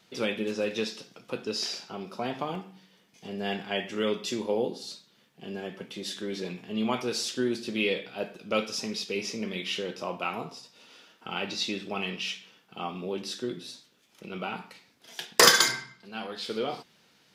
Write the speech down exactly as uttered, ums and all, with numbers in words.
So what I did is I just put this um, clamp on, and then I drilled two holes, and then I put two screws in. And you want the screws to be at about the same spacing to make sure it's all balanced. Uh, I just use one inch um, wood screws from the back, and that works really well.